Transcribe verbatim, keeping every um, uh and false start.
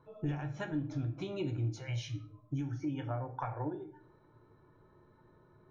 Leɛtab n tmetti ideg nettɛici, yewwet-iyi ɣer uqerruy.